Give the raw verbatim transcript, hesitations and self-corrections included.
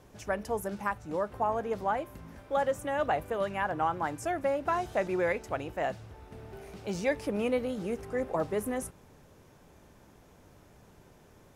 rentals impact your quality of life? Let us know by filling out an online survey by February twenty-fifth. Is your community, youth group, or business